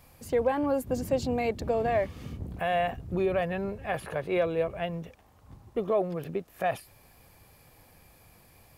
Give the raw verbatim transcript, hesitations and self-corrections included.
So when was the decision made to go there? Uh, we ran in Ascot earlier and the ground was a bit fast.